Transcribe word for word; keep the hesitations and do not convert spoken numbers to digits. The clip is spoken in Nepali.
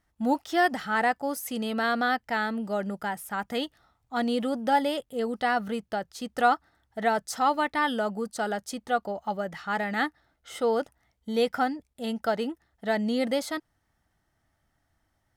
मुख्यधाराको सिनेमामा काम गर्नुका साथै अनिरुद्धले एउटा वृत्तचित्र र छवटा लघु चलचित्रको अवधारणा, शोध, लेखन, एङ्करिङ र निर्देशन